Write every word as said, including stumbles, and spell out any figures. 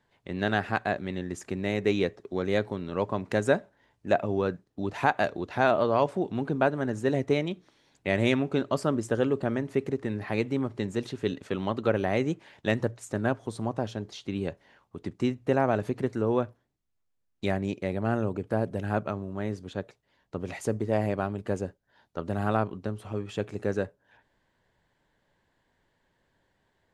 ان انا احقق من السكنايه ديت وليكن رقم كذا، لا هو وتحقق وتحقق اضعافه ممكن بعد ما انزلها تاني. يعني هي ممكن اصلا بيستغلوا كمان فكره ان الحاجات دي ما بتنزلش في ال- في المتجر العادي، لا انت بتستناها بخصومات عشان تشتريها، وتبتدي تلعب على فكره اللي هو يعني يا جماعة أنا لو جبتها ده أنا هبقى مميز بشكل، طب الحساب بتاعي هيبقى عامل كذا، طب ده أنا هلعب قدام صحابي بشكل كذا.